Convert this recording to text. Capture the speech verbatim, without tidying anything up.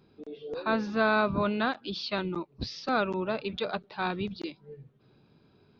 Ntazabona ishyano usarura ibyo atabibye